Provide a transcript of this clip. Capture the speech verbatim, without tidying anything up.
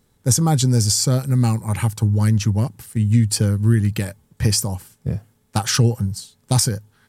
let's imagine there's a certain amount I'd have to wind you up for you to really get pissed off. Yeah. That shortens. That's it.